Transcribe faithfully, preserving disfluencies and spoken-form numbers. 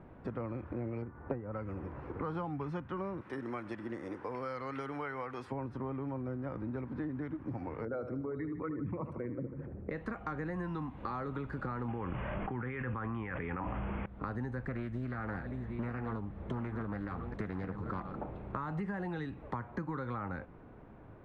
ാണ് ഞങ്ങൾ തയ്യാറാക്കുന്നത്. പ്രാവശ്യം അമ്പത് സെറ്റാണ് തീരുമാനിച്ചിരിക്കുന്നത്. ഇനിയിപ്പോൾ വേറെ വല്ലവരും വഴിപാട് സ്പോൺസർ വല്ലതും വന്നു കഴിഞ്ഞാൽ അതും ചിലപ്പോൾ ചെയ്യേണ്ടി വരും. നമ്മൾ രാത്രി പോയി പണിയൊന്നും അത്രയും. എത്ര അകലെ നിന്നും ആളുകൾക്ക് കാണുമ്പോൾ കുടയുടെ ഭംഗി അറിയണം. അതിന് തക്ക രീതിയിലാണ് നിറങ്ങളും തുണികളുമെല്ലാം തിരഞ്ഞെടുക്കുക. ആദ്യകാലങ്ങളിൽ പട്ടുകുടകളാണ്